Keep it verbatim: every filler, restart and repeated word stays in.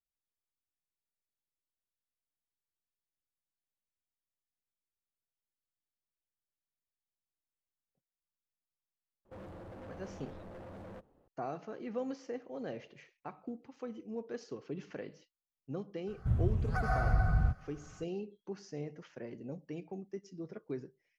Mas assim, tava, e vamos ser honestos, a culpa foi de uma pessoa, foi de Fred. Não tem outro culpado. Foi cem por cento Fred. Não tem como ter sido outra coisa.